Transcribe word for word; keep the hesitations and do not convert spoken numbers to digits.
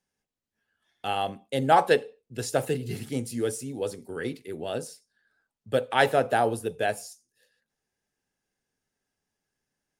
Um, and not that the stuff that he did against U S C wasn't great. It was. But I thought that was the best